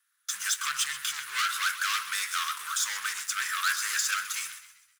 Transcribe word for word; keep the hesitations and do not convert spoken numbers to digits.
So just punch in keywords like God Magog or Psalm eighty-three or Isaiah seventeen.